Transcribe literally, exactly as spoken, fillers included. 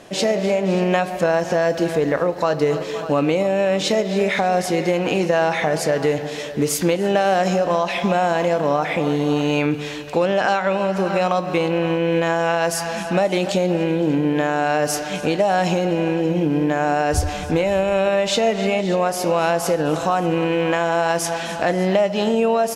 شر النفاثات في العقد ومن شر حاسد إذا حسد. بسم الله الرحمن الرحيم. قل أعوذ برب الناس ملك الناس إله الناس من شر الوسواس الخناس الذي يوسوس